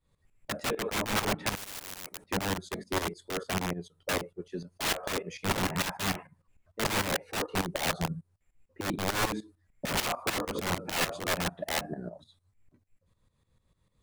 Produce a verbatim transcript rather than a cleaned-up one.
A typical home tower with two hundred sixty-eight square centimeters of plate, which is a five-plate machine and a half amp, is only at fourteen thousand P E Us, or about four percent of the power, so they have to add minerals.